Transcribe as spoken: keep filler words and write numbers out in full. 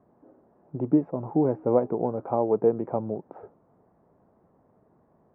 Debates on who has the right to own a car would then become moot.